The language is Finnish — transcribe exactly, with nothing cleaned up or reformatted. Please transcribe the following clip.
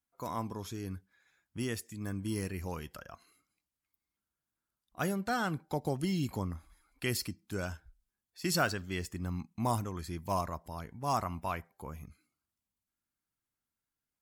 Ambrosin, viestinnän vierihoitaja. Aion tämän koko viikon keskittyä sisäisen viestinnän mahdollisiin vaaranpaikkoihin.